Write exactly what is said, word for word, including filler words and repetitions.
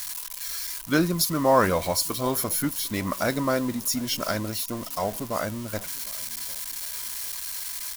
Williams Memorial Hospital verfügt neben allgemeinmedizinischen Einrichtungen auch über einen Rettungsdienst.